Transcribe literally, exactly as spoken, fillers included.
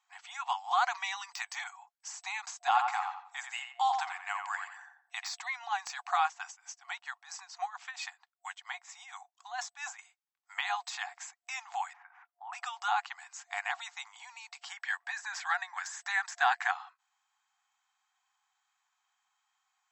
If you have a lot of mailing to do, Stamps dot com is the ultimate no-brainer. It streamlines your processes to make your business more efficient, which makes you less busy. Mail checks, invoices, legal documents, and everything you need to keep your business running with Stamps dot com.